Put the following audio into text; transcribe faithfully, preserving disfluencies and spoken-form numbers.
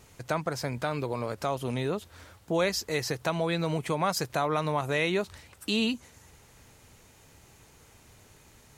están presentando con los Estados Unidos, pues eh, se están moviendo mucho más, se está hablando más de ellos y